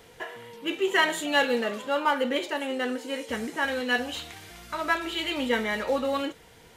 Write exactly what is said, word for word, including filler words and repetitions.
Ve bir tane sünger göndermiş. Normalde beş tane göndermesi gereken bir tane göndermiş. Ama ben bir şey demeyeceğim yani. O da onun